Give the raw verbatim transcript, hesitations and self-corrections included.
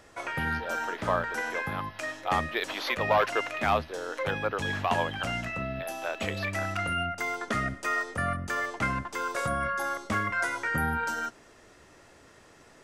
She's uh, pretty far into the field now. Um, if you see the large group of cows, they're, they're literally following her and uh, chasing her.